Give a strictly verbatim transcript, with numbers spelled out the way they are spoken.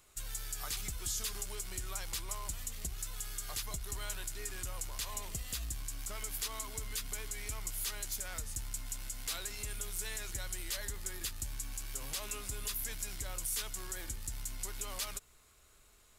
I keep a shooter with me like Malone. I fuck around and did it on my own. Coming forward with me, baby, I'm a franchise. Molly in them Zans got me aggravated. The hundreds and the fifties got them separated. Put the hundreds